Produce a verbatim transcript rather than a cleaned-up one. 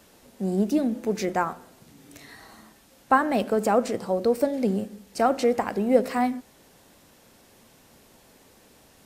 你一定不知道。把每个脚趾头都分离，脚趾打得越开，